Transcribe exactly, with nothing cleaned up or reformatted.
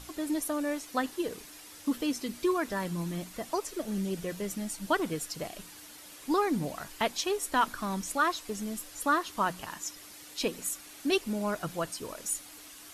business owners like you who faced a do-or-die moment that ultimately made their business what it is today. Learn more at chase.com slash business slash podcast. Chase, make more of what's yours.